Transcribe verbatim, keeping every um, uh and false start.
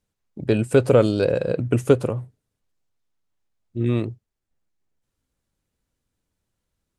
بالفطرة ال- بالفطرة. امم